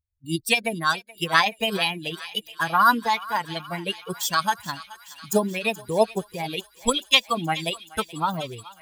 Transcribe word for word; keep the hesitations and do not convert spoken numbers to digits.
ਗੀਚੇ ਦੇ ਨਾਲ ਕਿਰਾਏ ਤੇ ਲੈਣ ਲਈ ਇੱਕ ਆਰਾਮਦਾਇਕ ਘਰ ਲੱਭਣ ਲਈ ਉਤਸ਼ਾਹਤ ਹਾਂ ਜੋ ਮੇਰੇ ਦੋ ਕੁੱਤਿਆਂ ਲਈ ਖੁੱਲ੍ਹ ਕੇ ਘੁੰਮਣ ਲਈ ਢੁਕਵਾਂ ਹੋਵੇ।